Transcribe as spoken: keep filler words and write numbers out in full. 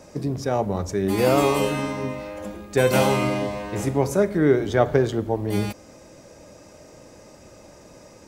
C'est une serpente, et c'est pour ça que j'arpège le premier.